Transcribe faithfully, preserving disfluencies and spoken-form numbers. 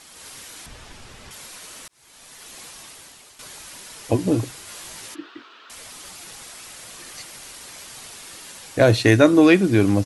Vallahi. Ya şeyden dolayı da diyorum